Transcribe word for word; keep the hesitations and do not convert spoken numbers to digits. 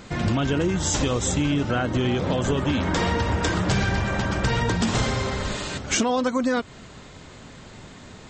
مجله سیاسی رادیوی آزادی. شنوندگان